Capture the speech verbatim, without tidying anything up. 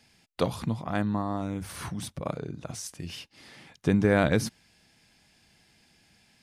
doch noch einmal fußballlastig. Denn der S